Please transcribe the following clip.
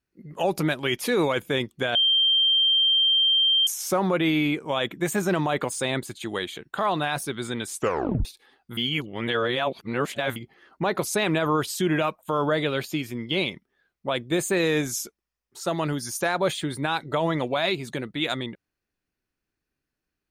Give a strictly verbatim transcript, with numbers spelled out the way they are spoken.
ultimately, too, I think that somebody like this isn't a Michael Sam situation. Carl Nassib is an established Michael Sam never suited up for a regular season game. Like, this is someone who's established, who's not going away. He's going to be, I mean,